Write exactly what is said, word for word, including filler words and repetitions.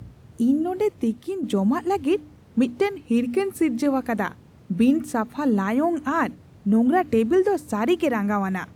ᱤᱧ ᱱᱚᱰᱮ ᱛᱤᱠᱤᱱ ᱡᱚᱢᱟᱜ ᱞᱟᱹᱜᱤᱫ ᱢᱤᱫᱴᱟᱝ ᱦᱤᱨᱠᱟᱹᱧ ᱥᱤᱨᱡᱟᱹᱣ ᱟᱠᱟᱫᱟ ᱾ ᱵᱤᱱ ᱥᱟᱯᱷᱟ ᱞᱟᱭᱚᱝ ᱟᱨ ᱱᱳᱝᱨᱟ ᱴᱮᱵᱤᱞ ᱫᱚ ᱥᱟᱹᱨᱤᱜᱮ ᱨᱟᱸᱜᱟᱣᱟᱱᱟᱜ ᱾